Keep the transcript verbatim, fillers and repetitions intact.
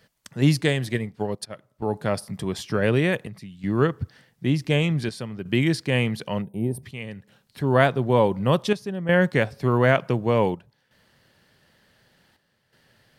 these games getting broadcast into Australia, into Europe, these games are some of the biggest games on E S P N throughout the world, not just in America, throughout the world.